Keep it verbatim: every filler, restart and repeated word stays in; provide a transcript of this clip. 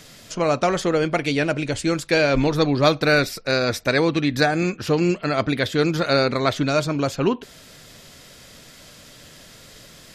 sobre la taula segurament perquè hi ha aplicacions que molts de vosaltres eh, estareu utilitzant, són aplicacions eh, relacionades amb la salut.